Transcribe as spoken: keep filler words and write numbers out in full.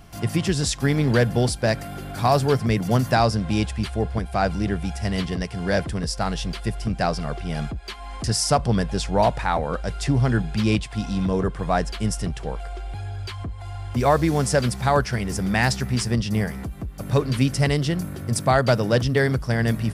It features a screaming Red Bull spec, Cosworth made one thousand B H P four point five liter V ten engine that can rev to an astonishing fifteen thousand R P M. To supplement this raw power, a two hundred B H P E motor provides instant torque. The R B seventeens powertrain is a masterpiece of engineering, a potent V ten engine inspired by the legendary McLaren M P